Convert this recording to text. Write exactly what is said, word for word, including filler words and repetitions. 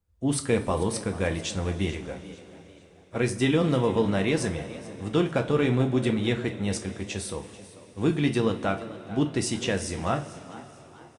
Узкая полоска галечного берега, разделенного волнорезами, вдоль которой мы будем ехать несколько часов, выглядела так, будто сейчас зима,